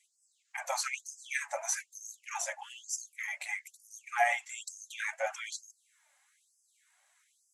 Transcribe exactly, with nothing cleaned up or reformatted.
Entonces los niños están haciendo clase con que, que, que rating, la gente de televisión.